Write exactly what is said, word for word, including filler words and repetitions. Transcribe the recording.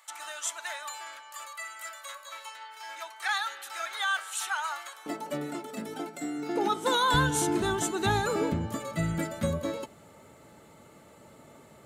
que Deus me deu. Eu canto de olhar fechado, com a voz que Deus me deu.